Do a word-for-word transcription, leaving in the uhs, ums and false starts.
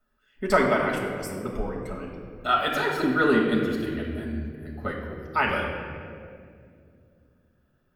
You're talking about actual wrestling, the boring kind. Uh, it's actually really interesting and, and, and quite cool. I know.